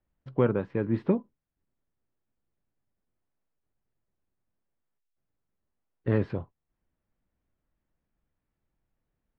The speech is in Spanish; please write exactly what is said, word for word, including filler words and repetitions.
cuerdas, ¿sí has visto? Eso.